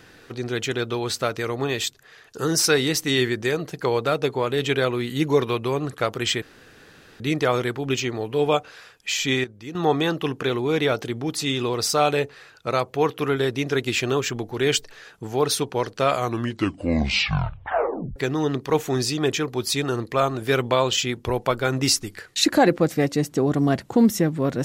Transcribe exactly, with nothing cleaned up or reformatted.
dintre cele două state românești. Însă este evident că odată cu alegerea lui Igor Dodon ca președinte al Republicii Moldova și din momentul preluării atribuțiilor sale, raporturile dintre Chișinău și București vor suporta anumite consecințe, că nu în profunzime, cel puțin în plan verbal și propagandistic. Și care pot fi aceste urmări? Cum se vor